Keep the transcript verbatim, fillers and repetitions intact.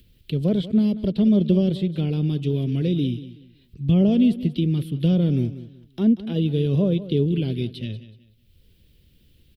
કે વર્ષના પ્રથમ અર્ધવાર્ષિક ગાળામાં જોવા મળેલી ભાડાની સ્થિતિમાં સુધારાનો અંત આવી ગયો હોય તેવું લાગે છે.